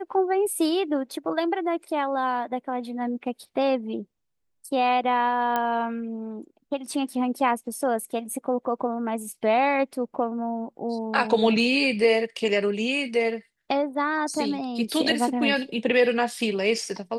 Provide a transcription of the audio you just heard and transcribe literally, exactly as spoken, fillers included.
convencido. Tipo, lembra daquela, daquela dinâmica que teve? Que era hum, que ele tinha que ranquear as pessoas, que ele se colocou como mais esperto, como Ah, como o. líder, que ele era o líder. Sim, que Exatamente, tudo ele se punha exatamente. em primeiro na fila, é isso que você tá